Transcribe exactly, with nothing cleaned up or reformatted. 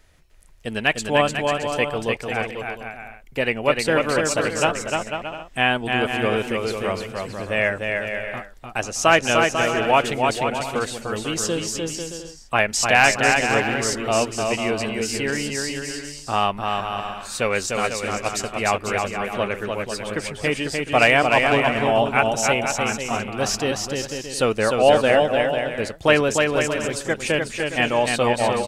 In the next, In the one, next one, we'll take a look at, at getting a web getting server and setting it up, up, up, and we'll do a few other things from, from, from there. there. Uh, as a side note, if you're watching watching the first releases, I am staggering the release of the videos in the series, um, um, so as not to upset the algorithm or flood everyone's subscription pages, but I am uploading them all at the same time listed, so they're all there. There's a playlist in the description, and also on